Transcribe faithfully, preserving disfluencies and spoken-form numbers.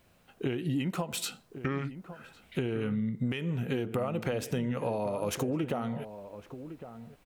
øh, i indkomst, øh, mm. i indkomst. Øh, men øh, børnepasning og, og skolegang og, og skolegang